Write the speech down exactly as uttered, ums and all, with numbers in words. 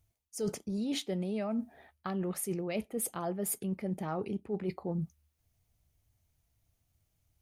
Sut glisch da neon han lur siluettas alvas incantau il publicum.